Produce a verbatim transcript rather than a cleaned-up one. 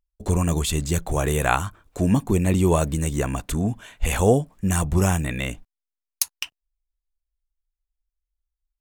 Gũkorwo na gũcenjia kwa rĩera kuma kwĩna riũa nginyagia matu, heho na mbura nene.